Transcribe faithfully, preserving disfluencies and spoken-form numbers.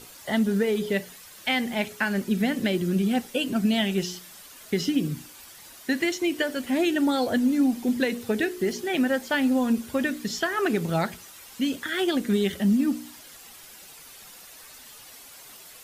en bewegen en echt aan een event meedoen, die heb ik nog nergens gezien. Het is niet dat het helemaal een nieuw compleet product is. Nee, maar dat zijn gewoon producten samengebracht die eigenlijk weer een nieuw